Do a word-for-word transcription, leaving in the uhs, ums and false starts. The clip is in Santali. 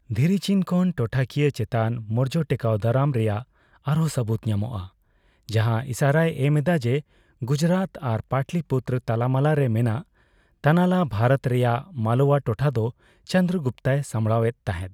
ᱫᱷᱤᱨᱤᱪᱤᱱ ᱠᱷᱚᱱ ᱴᱚᱴᱷᱟᱠᱤᱭᱟᱹ ᱪᱮᱛᱟᱱ ᱢᱚᱨᱡᱽ ᱴᱮᱠᱟᱣ ᱫᱟᱨᱟᱢ ᱨᱮᱭᱟᱜ ᱟᱨᱦᱚᱸ ᱥᱟᱹᱵᱩᱫᱽ ᱧᱟᱢᱚᱜᱼᱟ, ᱡᱟᱦᱟᱸ ᱤᱥᱟᱹᱨᱟᱭ ᱮᱢ ᱮᱫᱟ ᱡᱮ ᱜᱩᱡᱽᱨᱟᱴ ᱟᱨ ᱯᱟᱴᱞᱤᱯᱩᱛᱨᱚ ᱛᱟᱞᱟᱢᱟᱞᱟ ᱨᱮ ᱢᱮᱱᱟᱜ ᱛᱟᱱᱟᱞᱟ ᱵᱷᱟᱨᱚᱛ ᱨᱮᱭᱟᱜ ᱢᱟᱞᱳᱣᱟ ᱴᱚᱴᱷᱟ ᱫᱚ ᱪᱚᱱᱫᱨᱚᱜᱩᱯᱛᱚᱭ ᱥᱟᱸᱵᱽᱲᱟᱣ ᱮᱫ ᱛᱟᱦᱮᱸᱫ ᱾